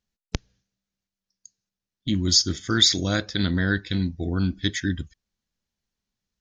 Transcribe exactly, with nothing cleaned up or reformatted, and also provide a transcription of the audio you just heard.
He was the first Latin American-born pitcher to pitch.